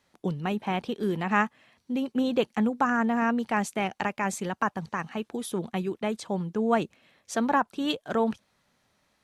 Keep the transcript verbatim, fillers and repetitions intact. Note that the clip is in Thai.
อุ่นไม่แพ้ที่อื่นนะคะมีเด็กอนุบาลนะคะมีการแสดงรายการศิลปะต่างๆให้ผู้สูงอายุได้ชมด้วยสำหรับที่โรง